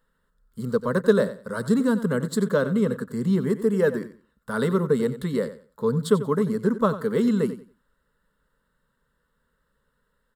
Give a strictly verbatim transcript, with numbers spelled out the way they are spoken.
இந்த படத்துல ரஜினிகாந்த் நடிச்சிருக்காருன்னு எனக்கு தெரியவே தெரியாது. தலைவரோட என்ட்ரிய கொஞ்சம் கூட எதிர்பார்க்கவே இல்லை.